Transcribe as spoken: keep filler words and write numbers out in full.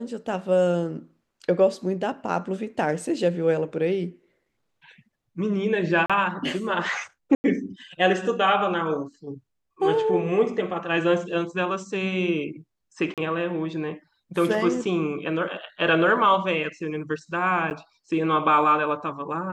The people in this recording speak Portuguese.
Eu tava. Eu gosto muito da Pablo Vittar. Você já viu ela por aí? Menina, já demais. Ela estudava na U F, mas, tipo, Ah, muito tempo atrás, antes, antes dela ser, ser quem ela é hoje, né? Então, tipo sério? assim, é nor- era normal ver ela, você ia na universidade, você ia numa balada, ela tava lá.